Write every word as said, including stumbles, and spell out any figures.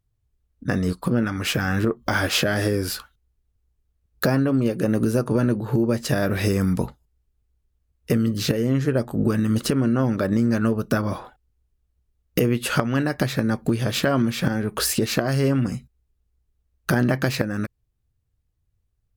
nana ikumi na mushanju aha shaaha ezo. Kandi omuyaga niguza kuba niguhuuba kyaruhembo. Emigisha y'enjura kugwa nimikye munonga ninga n'obutabaho. Ebicu hamwe n'akashana kwiha shaaha mushanju kusya shaaha emwe kandi akashana